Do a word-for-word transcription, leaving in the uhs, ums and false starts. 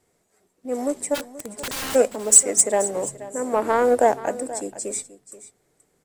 Nimucyo tugirane amasezerano n'amahanga adukikije